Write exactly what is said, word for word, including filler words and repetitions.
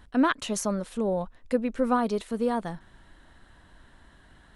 A mattress on the floor could be provided for the other.